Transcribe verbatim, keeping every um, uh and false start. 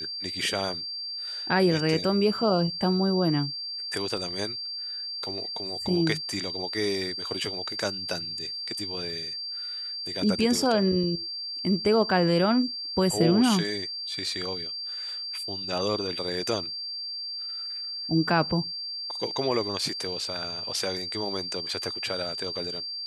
Nicky Jam. Ay, el Este, reggaetón viejo está muy bueno. ¿te gusta también? ¿Como, como, como qué Sí. estilo? ¿Como qué, mejor dicho, como qué cantante? ¿Qué tipo de, de Y cantante te pienso gusta? en, en Tego Calderón, ¿puede ser Uh, uno? sí, sí, sí, obvio. Fundador del reggaetón. Un capo. Co- ¿Cómo lo conociste vos? A- o sea, ¿en qué momento empezaste a escuchar a Tego Calderón?